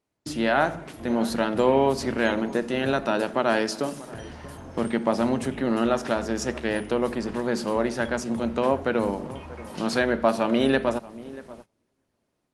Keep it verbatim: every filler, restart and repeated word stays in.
demostrando si realmente tienen la talla para esto, porque pasa mucho que uno en las clases se cree todo lo que dice el profesor y saca cinco en todo, pero no sé, me pasó a mí, le pasa a